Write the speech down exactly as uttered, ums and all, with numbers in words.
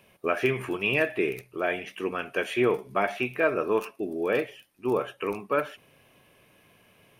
La simfonia té la instrumentació bàsica de dos oboès, dues trompes.